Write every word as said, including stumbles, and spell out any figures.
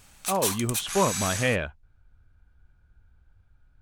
Oh, you have spoilt my hair.